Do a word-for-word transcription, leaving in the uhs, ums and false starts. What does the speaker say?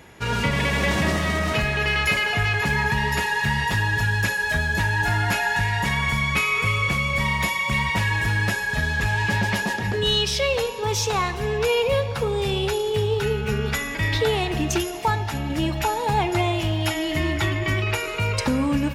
你是一朵向日葵，片片金黄的花蕊，吐露